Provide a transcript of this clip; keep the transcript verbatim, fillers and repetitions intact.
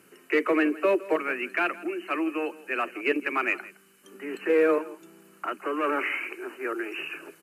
que comenzó por dedicar un saludo de la siguiente manera. Deseo a todas las naciones